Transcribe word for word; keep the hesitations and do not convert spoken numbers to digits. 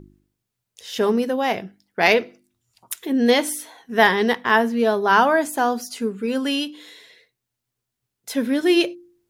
Show me the way, right? And this then, as we allow ourselves to really, to really